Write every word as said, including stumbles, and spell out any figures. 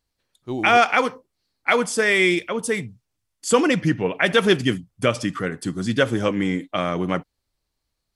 Who? Uh, I would, I would say, I would say, so many people. I definitely have to give Dusty credit too, because he definitely helped me uh, with my